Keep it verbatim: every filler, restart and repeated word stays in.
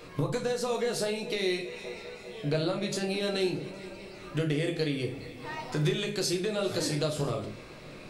वक्त ऐसा हो गया सही कि गल्लां भी चंगियां नहीं जो ढेर करिए तो दिल एक कसीदे नाल कसीदा सुना।